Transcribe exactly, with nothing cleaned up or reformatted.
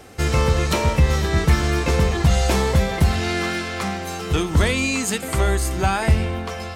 The rays at first light